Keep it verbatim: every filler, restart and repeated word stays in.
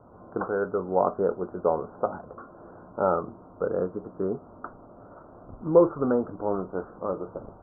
compared to Lafayette, which is on the side. Um, but as you can see, most of the main components are, are the same.